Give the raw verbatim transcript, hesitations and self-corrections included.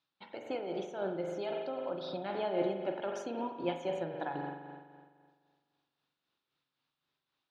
Especie de erizo del desierto, originaria de Oriente Próximo y Asia Central.